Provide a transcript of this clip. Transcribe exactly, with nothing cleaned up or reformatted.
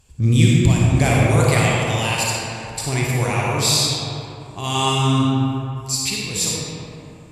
Mute button. Got a workout in the last twenty-four hours. Um, people are so